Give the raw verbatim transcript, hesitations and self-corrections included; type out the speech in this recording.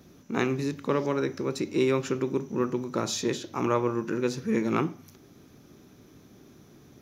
Nine visit করার পরে দেখতে পাচ্ছি এই অংশটুকুর পুরোটুকু কাজ শেষ। আমরা আবার রুটের কাছে ফিরে গেলাম।